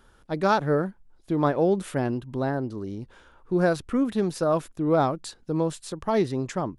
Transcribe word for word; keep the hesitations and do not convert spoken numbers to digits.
I got her through my old friend Blandly, who has proved himself throughout the most surprising trump.